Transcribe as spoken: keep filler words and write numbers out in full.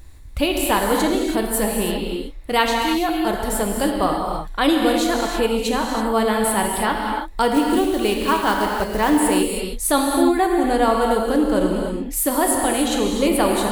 थेट सार्वजनिक खर्च हे राष्ट्रीय अर्थसंकल्प आणि वर्ष अखेरीच्या अहवालांसारख्या अधिकृत लेखा कागदपत्रांचे संपूर्ण पुनरावलोकन करून सहजपणे शोधले जाऊ शकते.